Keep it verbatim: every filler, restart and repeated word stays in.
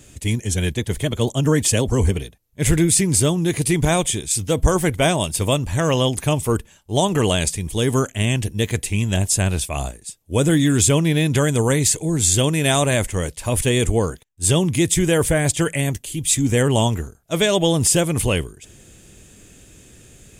Nicotine is an addictive chemical. Underage sale prohibited. Introducing Zone Nicotine Pouches, the perfect balance of unparalleled comfort, longer-lasting flavor, and nicotine that satisfies. Whether you're zoning in during the race or zoning out after a tough day at work, Zone gets you there faster and keeps you there longer. Available in seven flavors.